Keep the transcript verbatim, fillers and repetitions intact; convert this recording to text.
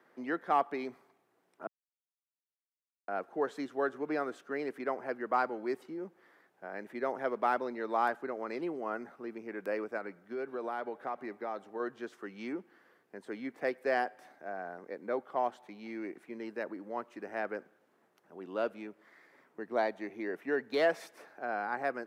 In your copy, uh, of course, these words will be on the screen if you don't have your Bible with you. Uh, and if you don't have a Bible in your life, we don't want anyone leaving here today without a good, reliable copy of God's Word just for you. And so you take that uh, at no cost to you. If you need that, we want you to have it. And we love you. We're glad you're here. If you're a guest, uh, I haven't